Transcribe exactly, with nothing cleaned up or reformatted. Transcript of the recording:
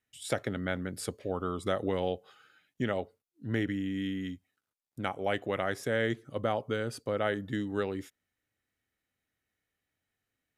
Second Amendment supporters that will, you know, maybe not like what I say about this, but I do really